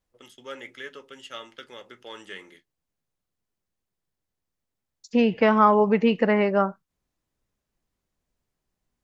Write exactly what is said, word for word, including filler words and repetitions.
अपन सुबह निकले तो अपन शाम तक वहां पे पहुंच जाएंगे। ठीक है, हाँ वो भी ठीक रहेगा।